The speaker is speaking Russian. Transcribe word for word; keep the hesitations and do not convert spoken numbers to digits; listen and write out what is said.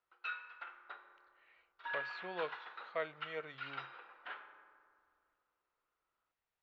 поселок хальмер ю